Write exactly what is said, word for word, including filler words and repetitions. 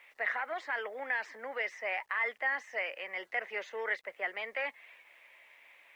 Despejados, algunas nubes eh, altas eh, en el tercio sur especialmente.